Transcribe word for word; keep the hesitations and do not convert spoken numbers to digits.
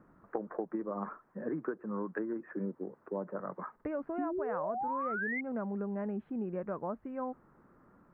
ပုံဖော်ပေးပါအဲ့ဒီအတွက်ကျွန်တော်တို့တရိပ်ဆွေးနွေးဖို့တွားကြတာပါတရုတ်ဆိုရဖွဲ့ရောသူတို့ရဲ့ယင်းနှိမ့်ညွန့်နှံမှုလုပ်ငန်းတွေရှိနေတဲ့အတွက်ကောစီယုံ